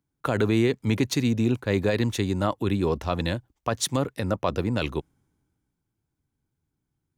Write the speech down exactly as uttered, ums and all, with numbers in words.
കടുവയെ മികച്ച രീതിയിൽ കൈകാര്യം ചെയ്യുന്ന ഒരു യോദ്ധാവിന് പച്മർ എന്ന പദവി നൽകും.